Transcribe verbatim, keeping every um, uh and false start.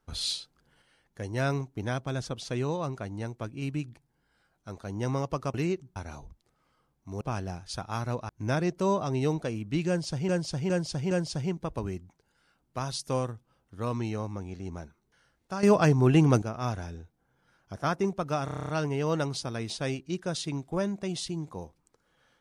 Kanyang pinapalasap sa iyo ang kanyang pag-ibig, ang kanyang mga pagkapalit araw. Mula pala sa araw at narito ang iyong kaibigan sa hilan sa hilan sa hilan sa himpapawid, Pastor Romeo Mangiliman. Tayo ay muling mag-aaral at ating pag-aaral ngayon ang salaysay ika-singkwenta y singko